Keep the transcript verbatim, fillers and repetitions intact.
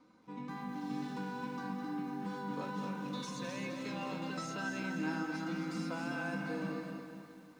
But for the sake of the sunny mountain side,